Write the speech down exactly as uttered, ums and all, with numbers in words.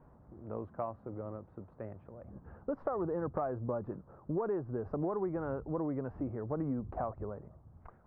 those costs have gone up substantially. Let's start with the enterprise budget. What is this? I mean, what are we gonna what are we gonna see here? What are you calculating?